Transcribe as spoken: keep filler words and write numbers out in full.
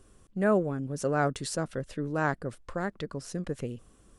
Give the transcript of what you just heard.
No one was allowed to suffer through lack of practical sympathy.